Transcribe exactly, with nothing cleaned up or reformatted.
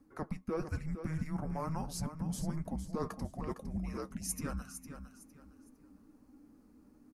La capital del Imperio Romano se puso en contacto con la comunidad cristiana.